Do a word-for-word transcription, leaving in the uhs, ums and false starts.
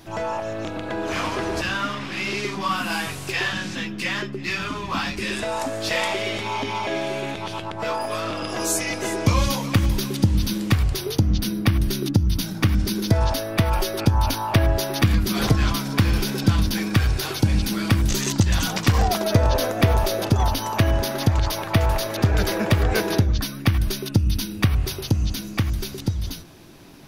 Tell me what I can and can't do. I can change the world.